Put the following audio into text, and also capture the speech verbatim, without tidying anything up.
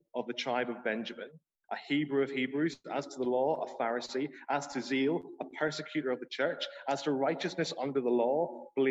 of the tribe of Benjamin, a Hebrew of Hebrews, as to the law, a Pharisee, as to zeal, a persecutor of the church, as to righteousness under the law,